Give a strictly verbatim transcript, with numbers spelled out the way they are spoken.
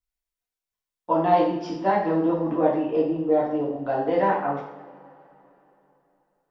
Hona iritsita geure buruari egin behar diogun galdera hauxe.